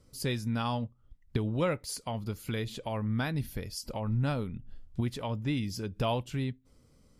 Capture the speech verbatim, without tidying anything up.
says now, the works of the flesh are manifest, are known, which are these: adultery,